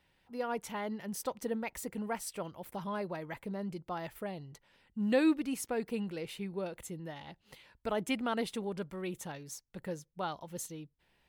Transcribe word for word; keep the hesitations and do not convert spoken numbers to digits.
the I ten and stopped at a Mexican restaurant off the highway recommended by a friend. Nobody spoke English who worked in there, but I did manage to order burritos because, well, obviously